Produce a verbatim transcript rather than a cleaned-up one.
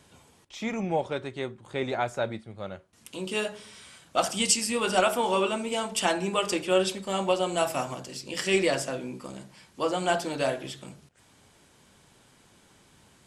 چی رو مخته که خیلی عصبیت میکنه؟ اینکه وقتی یه چیزی رو به طرف مقابلم میگم چندین بار تکرارش میکنم بازم نفهمتش، این خیلی عصبی میکنه، بازم نتونه درکش کنه.